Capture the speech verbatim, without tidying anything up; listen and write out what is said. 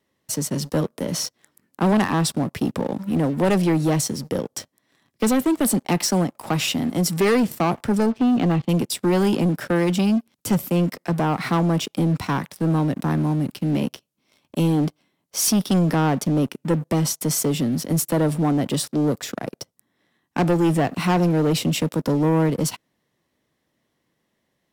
has built this. I want to ask more people, you know, what have your yeses built? Because I think that's an excellent question. It's very thought-provoking, and I think it's really encouraging to think about how much impact the moment by moment can make, and seeking God to make the best decisions instead of one that just looks right. I believe that having a relationship with the Lord is